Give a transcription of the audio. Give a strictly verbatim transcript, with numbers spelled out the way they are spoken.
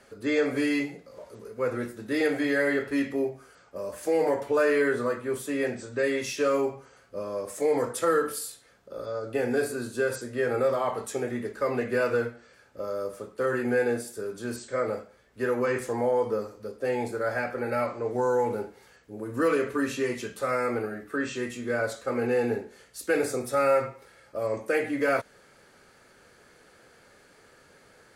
D M V, whether it's the D M V area people, uh, former players like you'll see in today's show, uh, former Terps. Uh, again, this is just, again, another opportunity to come together uh, for thirty minutes to just kind of get away from all the, the things that are happening out in the world. And we really appreciate your time, and we appreciate you guys coming in and spending some time. Um, thank you guys.